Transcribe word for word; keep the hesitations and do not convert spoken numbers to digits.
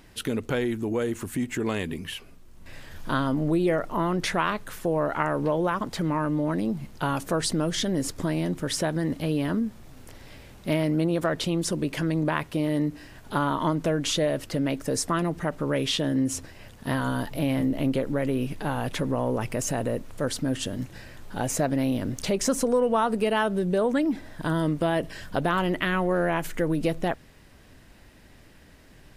It's going to pave the way for future landings. Um, we are on track for our rollout tomorrow morning. Uh, first motion is planned for seven A M and many of our teams will be coming back in uh, on third shift to make those final preparations uh, and, and get ready uh, to roll, like I said, at first motion. Uh, seven A M Takes us a little while to get out of the building, um, but about an hour after we get that